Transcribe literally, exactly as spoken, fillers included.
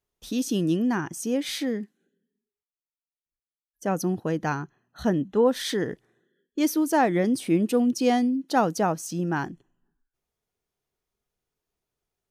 提醒您哪些事？教宗回答，很多事。耶稣在人群中间照教息满。